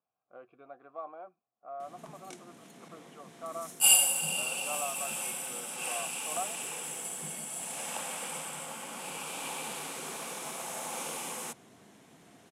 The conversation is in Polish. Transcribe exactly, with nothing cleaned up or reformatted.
e, kiedy nagrywamy. E, natomiast możemy sobie troszeczkę powiedzieć o Oscarach. E, gala nagród była wczoraj.